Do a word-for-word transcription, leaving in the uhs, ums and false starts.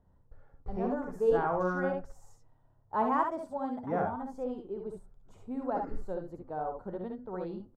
Another vape sour. tricks. I had this one, yeah. I want to say it was two episodes ago, could have been three.